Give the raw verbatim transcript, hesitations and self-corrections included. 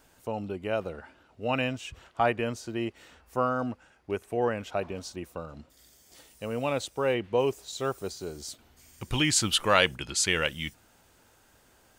foam together. One inch high density firm with four inch high density firm. And we want to spray both surfaces. Please subscribe to the SARAT YouTube.